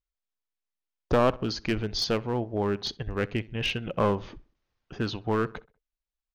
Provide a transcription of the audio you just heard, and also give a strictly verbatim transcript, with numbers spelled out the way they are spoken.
Dodd was given several awards in recognition of his work